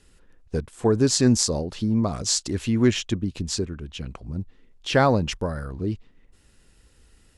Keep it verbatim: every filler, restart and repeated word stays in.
that for this insult he must, if he wished to be considered a gentleman, challenge Brierly